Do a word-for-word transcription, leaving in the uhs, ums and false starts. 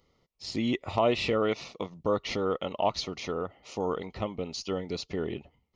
See High Sheriff of Berkshire and Oxfordshire for incumbents during this period.